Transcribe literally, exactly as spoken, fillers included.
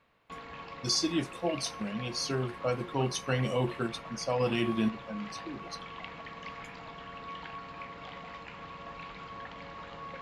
The City of Cold Spring is served by the Cold Spring-Oakhurst Consolidated Independent School District.